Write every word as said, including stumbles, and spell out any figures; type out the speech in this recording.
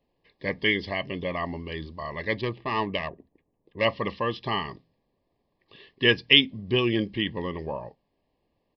that things happen that I'm amazed about. Like I just found out that for the first time, there's eight billion people in the world.